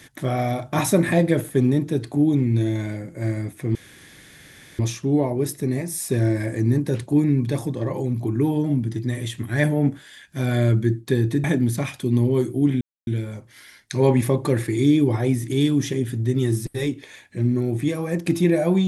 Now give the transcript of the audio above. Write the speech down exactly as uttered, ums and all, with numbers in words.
فأحسن حاجة في إن أنت تكون آه، آه، في مشروع وسط ناس، آه، إن أنت تكون بتاخد آرائهم كلهم، بتتناقش معاهم، آه، بتدي مساحته إن هو يقول آه، هو بيفكر في إيه وعايز إيه وشايف الدنيا إزاي. إنه في أوقات كتيرة قوي